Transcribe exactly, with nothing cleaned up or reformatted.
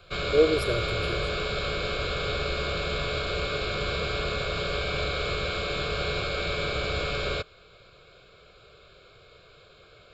Or was that confusion?